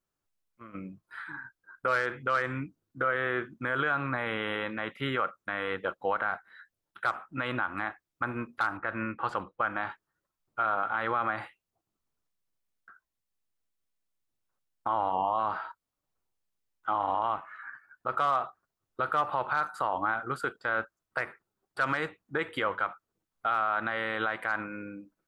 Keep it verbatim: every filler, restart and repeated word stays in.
อืมโดยโดยโดยเนื้อเรื่องในในที่หยดในเดอะโก t อ่ะกับในหนังอ่ะมันต่างกันพอสมควรนะเอ่อไอซ์ว่าไหมอ๋ออ๋อแล้วก็แล้วก็พอภาคสองอ่ะรู้สึกจะแต่จะไม่ได้เกี่ยวกับเอ่อในรายการ